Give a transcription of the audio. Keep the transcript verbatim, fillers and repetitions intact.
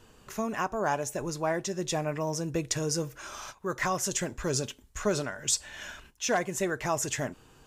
phone apparatus that was wired to the genitals and big toes of recalcitrant prison- prisoners. Sure, I can say recalcitrant.